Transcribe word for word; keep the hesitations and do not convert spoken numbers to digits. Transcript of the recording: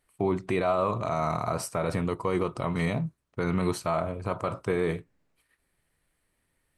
full tirado a, a estar haciendo código toda mi vida. Entonces me gustaba esa parte de,